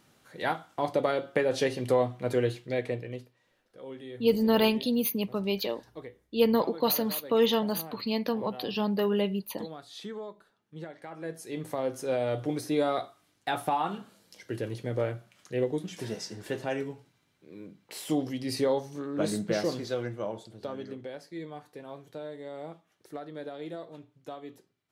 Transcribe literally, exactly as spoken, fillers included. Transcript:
Ja, auch dabei Petr Cech im Tor, natürlich, wer kennt ihn nicht. Jednoręki nic nie powiedział. Jeno ukosem spojrzał na spuchniętą od żądeł lewicę. Thomas Schiwok, Michael Kadlec, ebenfalls äh, Bundesliga erfahren. Spielt ja nicht mehr bei Leverkusen. Spielt er jetzt Innenverteidigung? So wie das hier auf Bei Limberski ist auf jeden Fall Außenverteidiger. David Limberski macht den Außenverteidiger. Vladimir Darida und David